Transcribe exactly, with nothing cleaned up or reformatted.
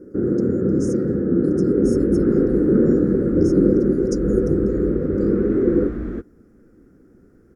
Cincinnati, Ohio, so I have to move it to north of there. But